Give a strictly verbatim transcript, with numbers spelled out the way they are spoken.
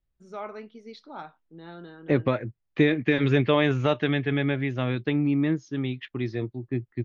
desordem que existe lá. Não, não, não, não. Epá, te- temos então exatamente a mesma visão. Eu tenho imensos amigos, por exemplo, que, que